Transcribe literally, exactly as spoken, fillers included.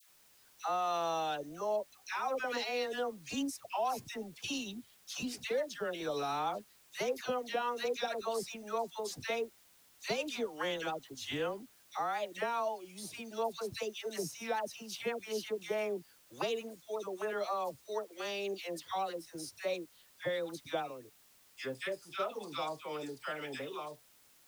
Uh, North Alabama A and M beats Austin Peay, keeps their journey alive. They come down, they got to go see Norfolk State. They get ran out the gym. All right, now you see Norfolk State in the C I T championship game, waiting for the winner of Fort Wayne and Tarleton State. Perry, what you got on it? Yeah, Texas Southern was also in this tournament. They lost